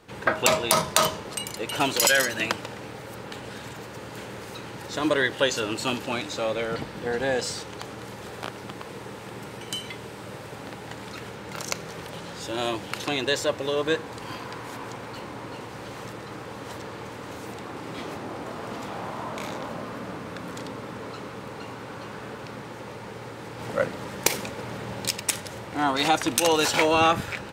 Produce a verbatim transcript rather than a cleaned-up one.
completely. It comes with everything. Somebody replaced it at some point, so there, there it is. So clean this up a little bit. Ready. All right, we have to blow this hole off.